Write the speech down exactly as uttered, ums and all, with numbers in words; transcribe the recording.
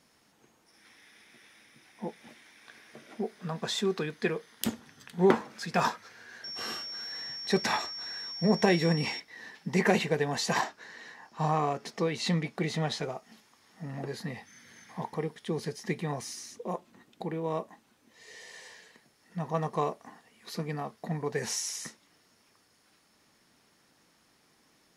おお、なんかシューと言ってる。お、ついた。ちょっと思った以上にでかい火が出ました。あー、ちょっと一瞬びっくりしましたが、ほんまですね。あ、火力調節できます。あ、これはなかなか良さげなコンロです。